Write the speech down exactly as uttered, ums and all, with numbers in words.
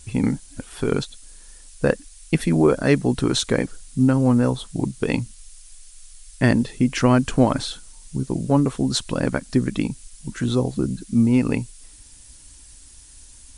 him at first that if he were able to escape, no one else would be. And he tried twice, with a wonderful display of activity, which resulted merely